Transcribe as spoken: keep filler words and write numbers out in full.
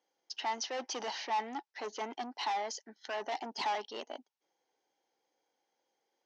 transferred to the Fresnes prison in Paris and further interrogated.